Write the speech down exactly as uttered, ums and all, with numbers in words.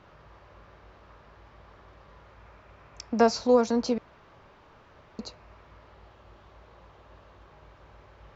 Да сложно тебе.